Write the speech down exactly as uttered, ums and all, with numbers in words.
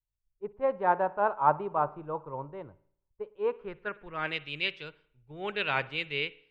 इत्थे ज़्यादातर आदिवासी लोक रौंह्दे न ते एह् खेतर पुराने दिनें च गोंड राजें दे